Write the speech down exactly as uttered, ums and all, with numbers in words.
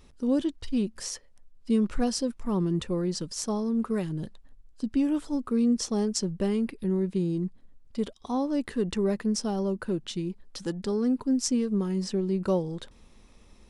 The wooded peaks, the impressive promontories of solemn granite, the beautiful green slants of bank and ravine did all they could to reconcile Okochee to the delinquency of miserly gold.